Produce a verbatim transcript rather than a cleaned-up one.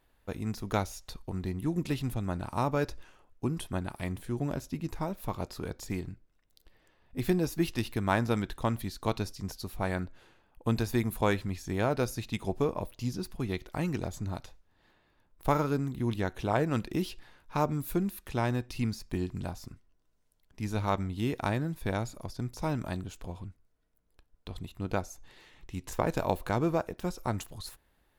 bei Ihnen zu Gast, um den Jugendlichen von meiner Arbeit und meiner Einführung als Digitalpfarrer zu erzählen. Ich finde es wichtig, gemeinsam mit Konfis Gottesdienst zu feiern, und deswegen freue ich mich sehr, dass sich die Gruppe auf dieses Projekt eingelassen hat. Pfarrerin Julia Klein und ich haben fünf kleine Teams bilden lassen. Diese haben je einen Vers aus dem Psalm eingesprochen. Doch nicht nur das. Die zweite Aufgabe war etwas anspruchsvoll.